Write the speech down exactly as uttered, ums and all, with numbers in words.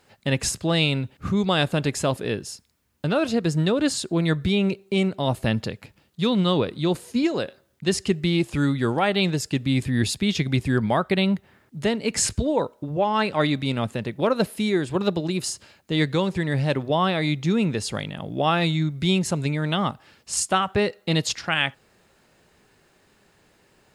and explain who my authentic self is. Another tip is notice when you're being inauthentic. You'll know it. You'll feel it. This could be through your writing. This could be through your speech. It could be through your marketing. Then explore. Why are you being authentic? What are the fears? What are the beliefs that you're going through in your head? Why are you doing this right now? Why are you being something you're not? Stop it in its track.